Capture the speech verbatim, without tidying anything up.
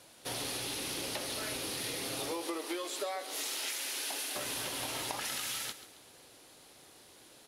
A little bit of veal stock.